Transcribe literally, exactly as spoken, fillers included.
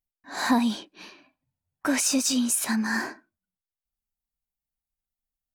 はい、ご主人様。